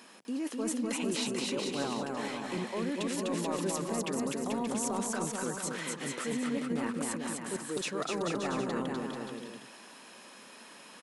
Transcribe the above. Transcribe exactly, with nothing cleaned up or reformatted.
Edith wasn't patient to get well. In order to fill Margaret's bedroom with all the soft comforts and pretty knickknacks with which her own abounded.